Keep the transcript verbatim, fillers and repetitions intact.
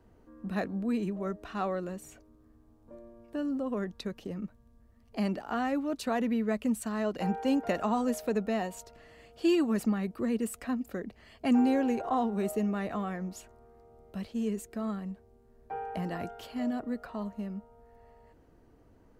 But we were powerless. The Lord took him. And I will try to be reconciled and think that all is for the best. He was my greatest comfort and nearly always in my arms. But he is gone, and I cannot recall him.